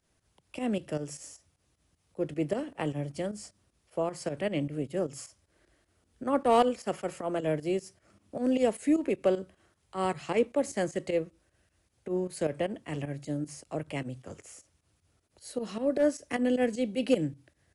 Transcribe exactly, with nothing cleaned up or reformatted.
Chemicals could be the allergens for certain individuals. Not all suffer from allergies, only a few people are hypersensitive to certain allergens or chemicals. So, how does an allergy begin?